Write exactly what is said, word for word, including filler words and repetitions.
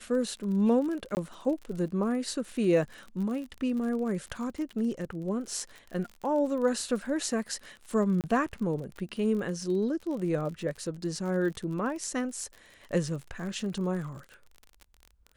first moment of hope that my Sophia might be my wife taught it me at once, and all the rest of her sex from that moment became as little the objects of desire to my sense as of passion to my heart.